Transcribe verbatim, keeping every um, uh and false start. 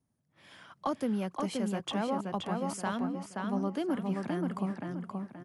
O tym, jak to się zaczęło, opowie sam Володимир Віхренко.